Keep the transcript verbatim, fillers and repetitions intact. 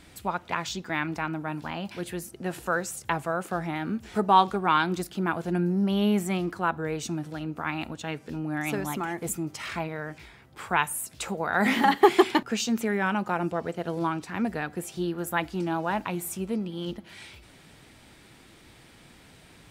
walked Ashley Graham down the runway, which was the first ever for him. Prabal Gurung just came out with an amazing collaboration with Lane Bryant, which I've been wearing so like smart. this entire press tour. Christian Siriano got on board with it a long time ago because he was like, you know what, I see the need